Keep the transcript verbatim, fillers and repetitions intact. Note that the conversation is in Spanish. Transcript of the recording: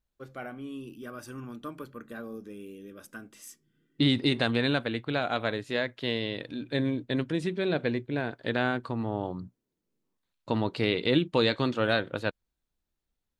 Pues para mí ya va a ser un montón, pues porque hago de, de bastantes. Y, y también en la película aparecía que en, en un principio en la película era como, como que él podía controlar, o sea,